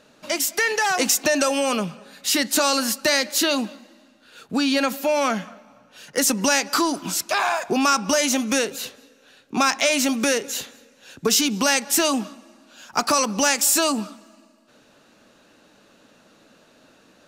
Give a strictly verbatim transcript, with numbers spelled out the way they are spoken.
Extendo, extendo on him. Shit tall as a statue. We in a foreign. It's a black coupe with my blazing bitch, my Asian bitch, but she black too. I call her Black Sue.